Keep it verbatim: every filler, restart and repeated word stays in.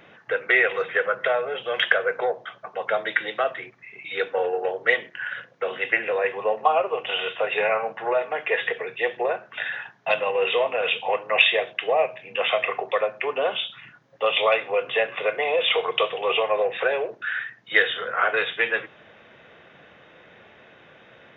També les llevantades, doncs, cada cop, amb el canvi climàtic i amb l'augment del nivell de l'aigua del mar, doncs es està generant un problema que és que, per exemple, en les zones on no s'hi ha actuat i no s'han recuperat dunes, doncs l'aigua ens entra més, sobretot a la zona del Freu, i és, ara és ben evident